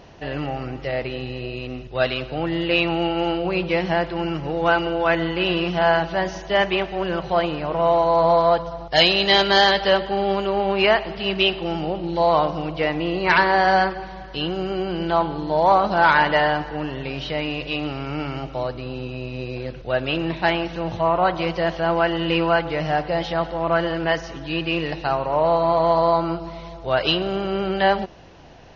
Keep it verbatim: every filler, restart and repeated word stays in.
الممترين ولكل وجهة هو موليها فاستبقوا الخيرات أينما تكونوا يأتي بكم الله جميعا إن الله على كل شيء قدير ومن حيث خرجت فول وجهك شطر المسجد الحرام وإنه